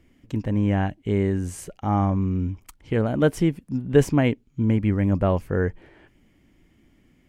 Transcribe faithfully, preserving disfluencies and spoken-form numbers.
Quintanilla is, um, here, let, let's see if this might maybe ring a bell for